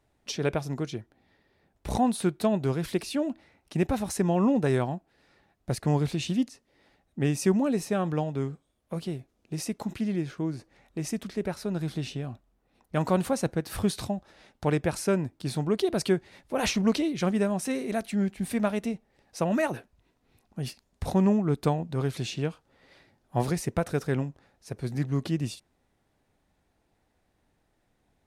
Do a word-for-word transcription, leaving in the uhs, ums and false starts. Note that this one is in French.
chez la personne coachée. Prendre ce temps de réflexion, qui n'est pas forcément long d'ailleurs, hein, parce qu'on réfléchit vite, mais c'est au moins laisser un blanc de « Ok, laisser compiler les choses, laisser toutes les personnes réfléchir ». Et encore une fois, ça peut être frustrant pour les personnes qui sont bloquées, parce que voilà, je suis bloqué, j'ai envie d'avancer, et là tu me, tu me fais m'arrêter. Ça m'emmerde. Oui, prenons le temps de réfléchir. En vrai, c'est pas très très long. Ça peut se débloquer des